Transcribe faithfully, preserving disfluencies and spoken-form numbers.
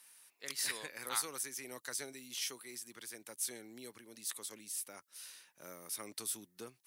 Eri solo, ero ah. solo sì, sì, in occasione degli showcase di presentazione del mio primo disco solista, uh, Santo Sud,